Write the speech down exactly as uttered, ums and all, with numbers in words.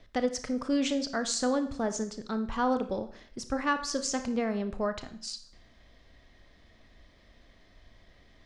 That its conclusions are so unpleasant and unpalatable is perhaps of secondary importance.